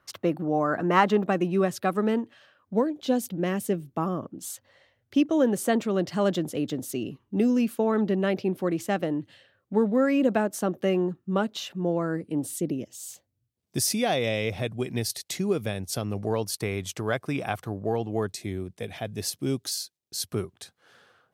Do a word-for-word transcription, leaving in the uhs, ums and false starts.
big war imagined by the U S government weren't just massive bombs. People in the Central Intelligence Agency, newly formed in nineteen forty-seven, were worried about something much more insidious. The C I A had witnessed two events on the world stage directly after World War Two that had the spooks spooked.